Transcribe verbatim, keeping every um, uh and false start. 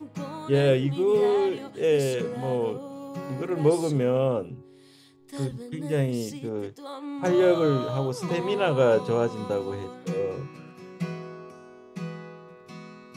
예, 이거 예, 뭐 이거를 먹으면 그 굉장히 그 활력을 하고 스태미나가 좋아진다고 해서